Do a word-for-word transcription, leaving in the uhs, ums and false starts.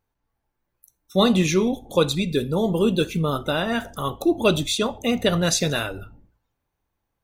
Point du Jour produit de nombreux documentaires en coproduction internationale.